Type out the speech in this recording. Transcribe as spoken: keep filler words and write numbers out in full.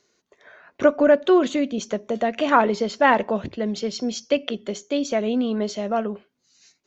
Prokuratuur süüdistab teda kehalises väärkohtlemises, mis tekitas teisele inimese valu.